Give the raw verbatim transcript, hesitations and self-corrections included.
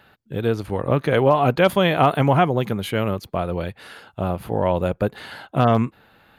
It is affordable. Okay, well, I definitely uh, and we'll have a link in the show notes, by the way, uh, for all that. But um,